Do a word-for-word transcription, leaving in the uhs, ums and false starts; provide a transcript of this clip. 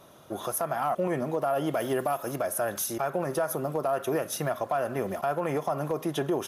五和三百二，功率能够达到一百一十八和一百三十七，排公里加速能够达到九点七秒和八点六秒，排公里油耗能够低至六十。